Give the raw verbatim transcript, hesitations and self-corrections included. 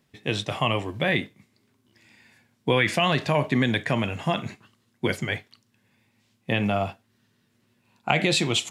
as to hunt over bait. Well, he finally talked him into coming and hunting with me. And uh, I guess it was